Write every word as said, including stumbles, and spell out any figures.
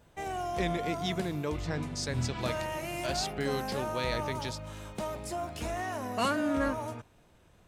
in, in even in no ten sense of like a spiritual way. I think just Anna